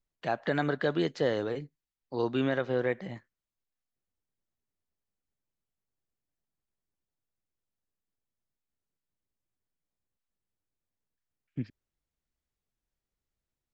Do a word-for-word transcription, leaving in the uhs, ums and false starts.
Captain America भी अच्छा है भाई। वो भी मेरा फेवरेट है।